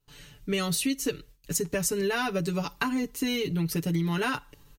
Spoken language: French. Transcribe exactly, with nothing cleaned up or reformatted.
Mais ensuite, cette personne-là va devoir arrêter donc cet aliment-là